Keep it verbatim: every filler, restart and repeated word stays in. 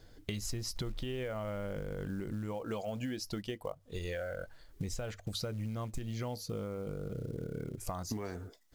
et c'est stocké, euh, le, le, le rendu est stocké quoi. Et euh, mais ça, je trouve ça d'une intelligence. Enfin, euh, ouais.